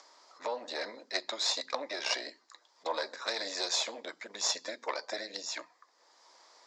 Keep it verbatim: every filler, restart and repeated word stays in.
Van Diem est aussi engagé dans la réalisation de publicités pour la télévision.